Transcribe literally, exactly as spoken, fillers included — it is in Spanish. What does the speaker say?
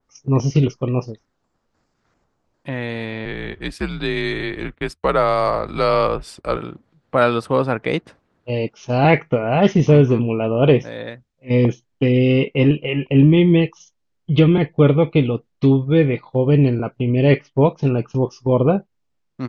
No sé si los conoces. Eh, es el de el que es para las al- para los juegos arcade. Exacto, ay, sí sabes de Ujú. emuladores. Eh, Este, el, el, el Mimex, yo me acuerdo que lo tuve de joven en la primera Xbox, en la Xbox gorda.